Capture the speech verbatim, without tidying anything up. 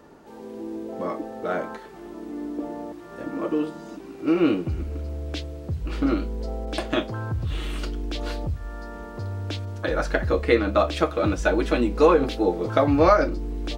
But like the models, mm. Hey, that's crack cocaine and dark chocolate on the side. Which one you going for? Come on.